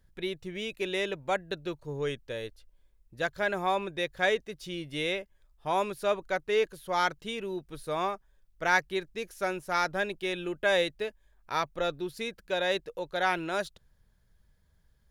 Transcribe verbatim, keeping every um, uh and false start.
पृथ्वीक लेल बड्ड दुख होइत अछि जखन हम देखैत छी जे हमसब कतेक स्वार्थी रूपसँ प्राकृतिक संसाधनकेँ लूटैत आ प्रदूषित करैत ओकरा नष्ट